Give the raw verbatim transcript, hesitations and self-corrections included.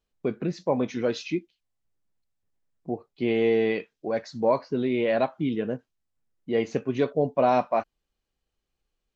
foi principalmente o joystick, porque o Xbox ele era pilha, né? E aí você podia comprar a parte